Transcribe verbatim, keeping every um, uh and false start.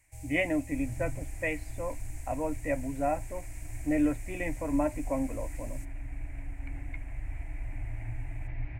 Viene utilizzato spesso, a volte abusato, nello stile informatico anglofono.